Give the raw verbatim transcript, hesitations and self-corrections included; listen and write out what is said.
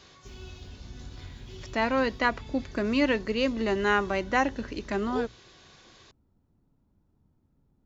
Второй этап Кубка мира гребля на байдарках и каноэ.